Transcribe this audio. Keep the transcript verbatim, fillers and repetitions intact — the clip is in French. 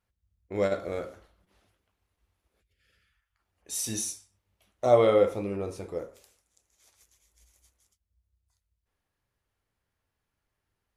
Ouais, ouais. Six. Ah ouais, ouais, fin deux mille vingt-cinq, ouais.